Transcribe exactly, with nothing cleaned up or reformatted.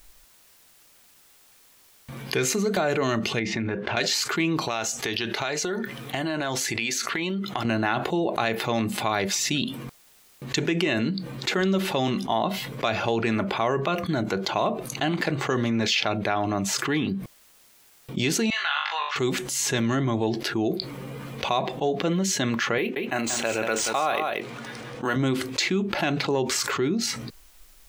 This is a guide on replacing the touchscreen glass digitizer and an L C D screen on an Apple iPhone five C. To begin, turn the phone off by holding the power button at the top and confirming the shutdown on screen. Using an Apple-approved SIM removal tool, pop open the SIM tray and set it aside. Remove two Pentalobe screws.